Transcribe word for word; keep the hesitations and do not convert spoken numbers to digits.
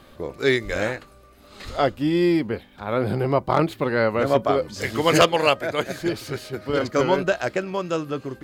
Vinga. Eh? Aquí, bé, ara anem a pans, perquè... Anem a pans. Hem començat molt ràpid, oi? Sí, sí, sí. És que el món de, aquest món del, del corpí